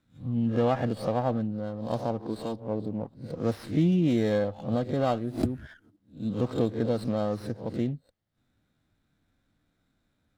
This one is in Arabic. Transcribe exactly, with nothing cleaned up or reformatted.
مم، ده واحد الصراحة من من أصعب الكورسات برضه. بس في قناة كده على اليوتيوب، دكتور كده اسمها سيف فطين.